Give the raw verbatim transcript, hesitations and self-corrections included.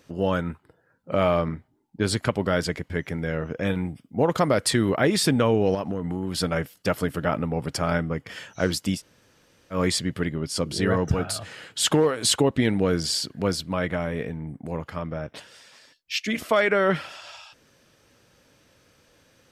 one. Um, there's a couple guys I could pick in there. And Mortal Kombat two, I used to know a lot more moves, and I've definitely forgotten them over time. Like I was decent. I used to be pretty good with Sub-Zero, but Scor- Scorpion was was my guy in Mortal Kombat. Street Fighter,